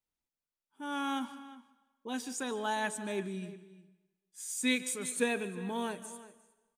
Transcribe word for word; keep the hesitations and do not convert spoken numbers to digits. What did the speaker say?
huh, let's just say last maybe six or seven months,